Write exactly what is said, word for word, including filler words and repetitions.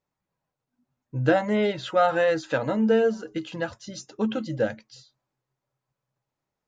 Danay Suárez Fernández est une artiste autodidacte.